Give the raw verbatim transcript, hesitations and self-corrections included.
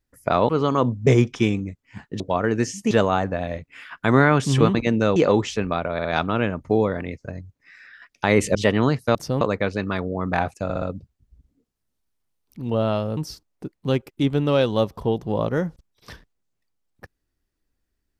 felt was on a baking water. This is the July day. I remember I was Mm-hmm. swimming in the ocean, by the way. I'm not in a pool or anything. I genuinely felt So, like I was in my warm bathtub. wow, that's like even though I love cold water,